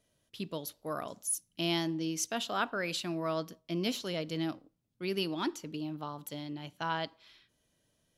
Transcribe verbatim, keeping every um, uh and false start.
people's worlds. And the special operation world, initially, I didn't really want to be involved in. I thought